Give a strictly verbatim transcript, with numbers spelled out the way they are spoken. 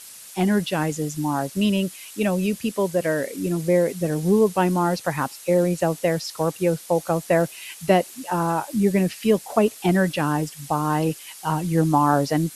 energizes Mars, meaning, you know, you people that are, you know, very, that are ruled by Mars, perhaps Aries out there, Scorpio folk out there, that uh, you're going to feel quite energized by uh, your Mars. And